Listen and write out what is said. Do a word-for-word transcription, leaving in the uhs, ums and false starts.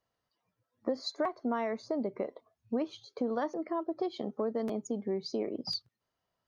The Stratemeyer Syndicate wished to lessen competition for the Nancy Drew series.